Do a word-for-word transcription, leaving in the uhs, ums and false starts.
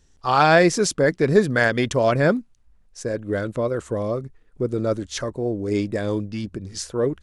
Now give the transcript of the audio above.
"I suspect that his mammy taught him," said Grandfather Frog, with another chuckle way down deep in his throat.